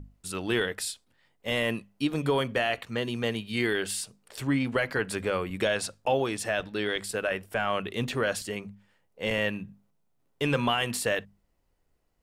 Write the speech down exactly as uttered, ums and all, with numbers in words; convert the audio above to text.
the lyrics. And even going back many, many years, three records ago, you guys always had lyrics that I found interesting and in the mindset